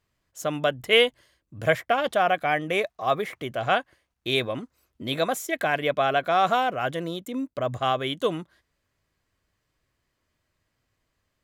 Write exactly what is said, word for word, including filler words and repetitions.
सम्बद्धे भ्रष्टाचारकाण्डे आविष्टितः, एवं निगमस्य कार्यपालकाः राजनीतिं प्रभावयितुं